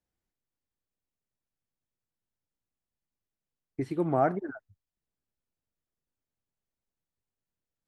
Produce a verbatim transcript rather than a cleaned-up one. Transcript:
किसी को मार दिया?